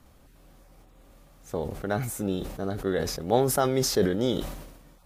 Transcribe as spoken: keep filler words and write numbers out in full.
そうフランスにななくぐらいして、モン・サン・ミッシェルに